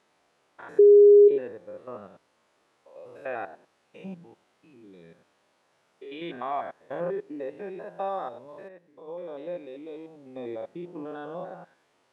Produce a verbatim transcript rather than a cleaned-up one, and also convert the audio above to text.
de personas. O sea, es imposible. Sí, no, de hecho ya estaba, no sé, hoy ayer leí un medio artículo, una nota